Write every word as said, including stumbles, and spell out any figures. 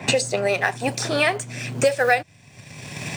Interestingly enough, you can't differentiate